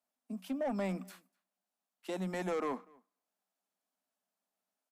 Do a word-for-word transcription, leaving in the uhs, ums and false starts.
Em que momento que ele melhorou?